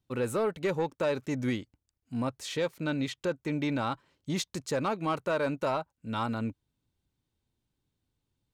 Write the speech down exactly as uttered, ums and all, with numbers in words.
ರೆಸಾರ್ಟ್ಗೆ ಹೋಗ್ತಾ ಇರ್ತಿದ್ವಿ ಮತ್ ಶೆಫ್ ನನ್ ಇಷ್ಟದ್ ತಿಂಡಿನ ಇಷ್ಟ್ ಚೆನ್ನಾಗ್ ಮಾಡ್ತಾರೆ ಅಂತ ನಾನ್ ಅನ್